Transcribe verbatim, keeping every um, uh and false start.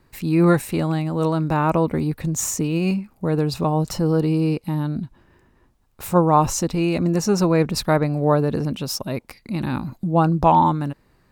If you are feeling a little embattled, or you can see where there's volatility and ferocity. I mean, this is a way of describing war that isn't just like, you know, one bomb and